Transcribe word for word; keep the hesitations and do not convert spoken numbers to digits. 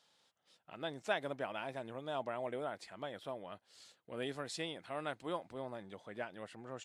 啊，那你再跟他表达一下，你说那要不然我留点钱吧，也算我我的一份心意。他说那不用不用，那你就回家。你说什么时候